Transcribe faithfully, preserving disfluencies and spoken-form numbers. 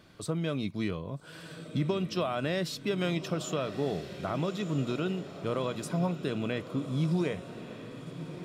여섯 명이고요. 이번 주 안에 십여 명이 철수하고 나머지 분들은 여러 가지 상황 때문에 그 이후에